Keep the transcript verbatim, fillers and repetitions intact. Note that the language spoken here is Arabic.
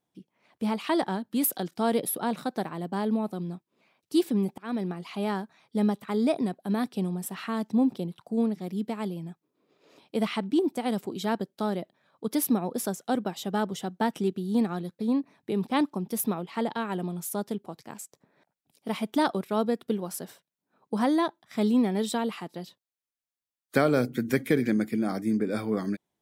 بهالحلقة بيسأل طارق سؤال خطر على بال معظمنا: كيف منتعامل مع الحياة لما تعلقنا بأماكن ومساحات ممكن تكون غريبة علينا؟ إذا حابين تعرفوا إجابة طارق وتسمعوا قصص أربع شباب وشابات ليبيين عالقين، بإمكانكم تسمعوا الحلقة على منصات البودكاست، رح تلاقوا الرابط بالوصف. وهلأ خلينا نرجع لحرر. تعالى بتتذكري لما كنا قاعدين بالقهوة وعم